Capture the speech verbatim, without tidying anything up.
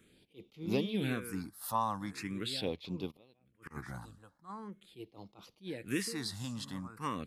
Then you have the far-reaching research and development program. This is hinged in part